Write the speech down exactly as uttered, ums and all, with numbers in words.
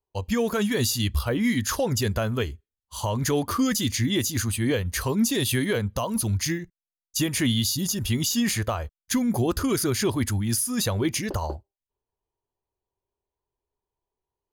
标杆院系培育创建单位，杭州科技职业技术学院城建学院党总支，坚持以习近平新时代中国特色社会主义思想为指导。